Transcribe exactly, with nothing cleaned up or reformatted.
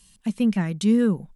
I think I do.